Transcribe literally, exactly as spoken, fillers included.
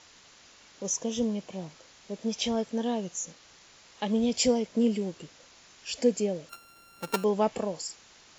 Вот скажи мне правду. Вот мне человек нравится, а меня человек не любит. Что делать? Это был вопрос.